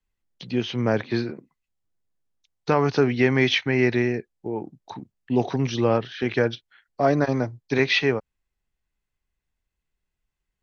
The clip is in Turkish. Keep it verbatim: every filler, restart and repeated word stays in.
Gidiyorsun merkez. Tabii tabii, yeme içme yeri, o ku- lokumcular, şeker. Aynen aynen. Direkt şey var.